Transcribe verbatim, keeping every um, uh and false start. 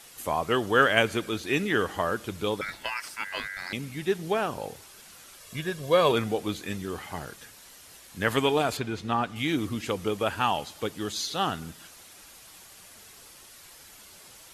Father, whereas it was in your heart to build a name, you did well. You did well in what was in your heart. Nevertheless, it is not you who shall build the house, but your son